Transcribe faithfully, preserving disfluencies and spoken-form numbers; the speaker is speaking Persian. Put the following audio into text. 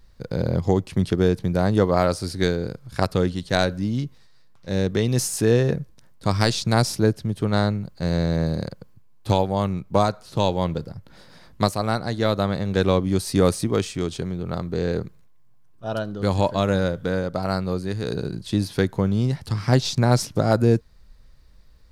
حکمی که بهت میدن یا بر اساس که خطایی که کردی بین سه تا هشت نسلت میتونن تاوان باید تاوان بدن. مثلا اگه آدم انقلابی و سیاسی باشی و چه میدونم به براندازی به آره به براندازی چیز فکر کنی تا هشت نسل بعد